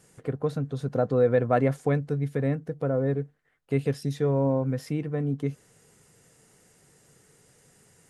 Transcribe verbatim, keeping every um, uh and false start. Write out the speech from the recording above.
cualquier cosa, entonces trato de ver varias fuentes diferentes para ver qué ejercicios me sirven y qué